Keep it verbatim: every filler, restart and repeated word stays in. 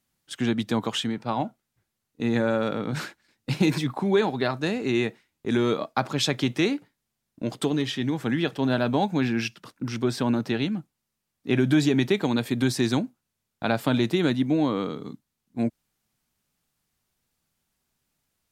parce que j'habitais encore chez mes parents. Et, euh, et du coup, ouais, on regardait. Et, et le, après chaque été, on retournait chez nous. Enfin, lui, il retournait à la banque. Moi, je, je, je bossais en intérim. Et le deuxième été, comme on a fait deux saisons, à la fin de l'été, il m'a dit, bon... Euh, on...